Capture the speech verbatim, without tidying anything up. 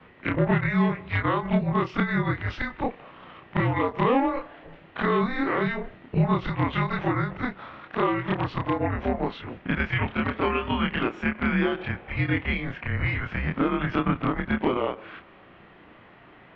hemos venido llenando una serie de requisitos, pero la trama, cada día hay una situación diferente cada vez que presentamos la información. Es decir, usted me está hablando de que la C P D H tiene que inscribirse y está realizando el trámite para